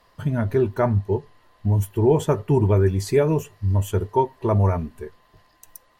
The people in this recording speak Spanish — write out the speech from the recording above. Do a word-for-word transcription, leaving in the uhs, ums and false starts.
En aquel campo, monstruosa turba de lisiados nos cercó clamorante.